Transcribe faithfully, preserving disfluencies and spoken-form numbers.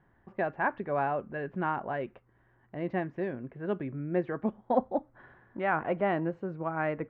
Scouts have to go out, that it's not like anytime soon, because it'll be miserable. Yeah, again, this is why the